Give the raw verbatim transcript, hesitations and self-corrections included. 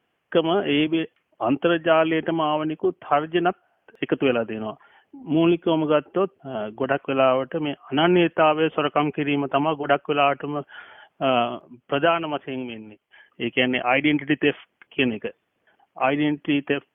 කම ඒ අන්තර්ජාලයටම ආවනිකුත් තර්ජනත් එකතු වෙලා දෙනවා. මූලිකවම ගත්තොත් ගොඩක් වෙලාවට මේ අනන්‍යතාවය සොරකම් කිරීම තමයි ගොඩක් වෙලාවටම ප්‍රධාන වශයෙන් වෙන්නේ. ඒ කියන්නේ ඩෙන්ටිටි තෙෆ්ට් කියන එක. ඩෙන්ටිටි තෙෆ්ට්